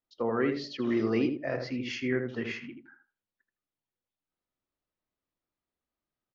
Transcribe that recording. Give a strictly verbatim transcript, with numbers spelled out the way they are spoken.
stories to relate as he sheared the sheep.